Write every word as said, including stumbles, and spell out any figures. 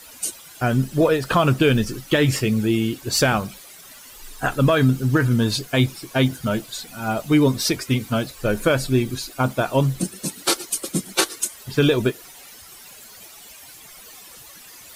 And what it's kind of doing is it's gating the, the sound. At the moment, the rhythm is eighth, eighth notes. Uh, we want sixteenth notes. So firstly, we'll add that on. It's a little bit.